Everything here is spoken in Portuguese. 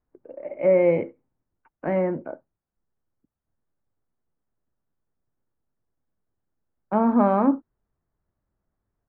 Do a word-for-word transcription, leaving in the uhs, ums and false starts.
É, é, aham.